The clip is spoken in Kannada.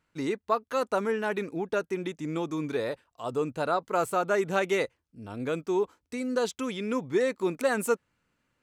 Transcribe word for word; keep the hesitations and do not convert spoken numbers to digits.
ಇಲ್ಲಿ ಪಕ್ಕಾ ತಮಿಳ್ನಾಡಿನ್ ಊಟ ತಿಂಡಿ ತಿನ್ನೋದೂಂದ್ರೆ ಅದೊಂಥರ ಪ್ರಸಾದ ಇದ್ಹಾಗೆ, ನಂಗಂತೂ ತಿಂದಷ್ಟೂ ಇನ್ನೂ ಬೇಕೂಂತ್ಲೇ ಅನ್ಸತ್ತೆ.